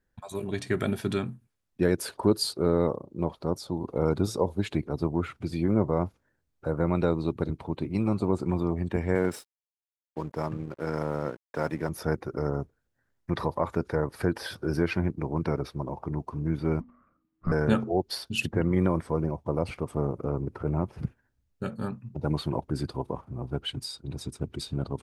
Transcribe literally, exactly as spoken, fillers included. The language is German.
Also ein richtiger Benefit. Ja. Ja, jetzt kurz äh, noch dazu. Äh, das ist auch wichtig. Also, wo ich ein bisschen jünger war, äh, wenn man da so bei den Proteinen und sowas immer so hinterher ist und dann äh, da die ganze Zeit äh, nur drauf achtet, da fällt sehr schnell hinten runter, dass man auch genug Gemüse, äh, Ja, Obst, das stimmt. Vitamine und vor allen Dingen auch Ballaststoffe äh, mit drin hat. Ja, ja. Und da muss man auch ein bisschen drauf achten. Also, selbst jetzt in letzter Zeit ein bisschen mehr drauf.